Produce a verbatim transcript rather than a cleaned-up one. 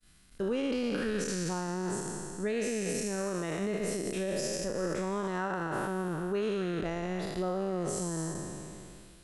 The winds raised snow in magnificent drifts that were drawn out on wavering bands blowing in the sun.